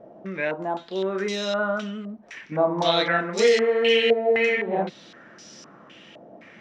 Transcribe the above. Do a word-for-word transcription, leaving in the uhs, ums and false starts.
Napoleon, my Morgan Williams.